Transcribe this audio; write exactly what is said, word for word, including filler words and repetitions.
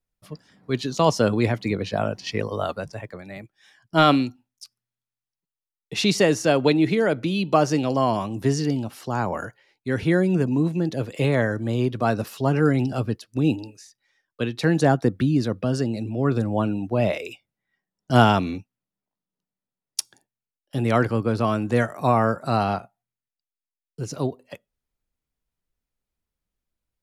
which is also, we have to give a shout out to Shayla Love. That's a heck of a name. Um, she says, uh, when you hear a bee buzzing along, visiting a flower, you're hearing the movement of air made by the fluttering of its wings. But it turns out that bees are buzzing in more than one way. Um, and the article goes on, there are, uh, let's, oh,